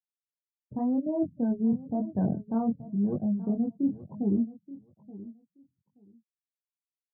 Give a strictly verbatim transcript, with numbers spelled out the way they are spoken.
Pioneer Service Center, Southview, and Genesis School.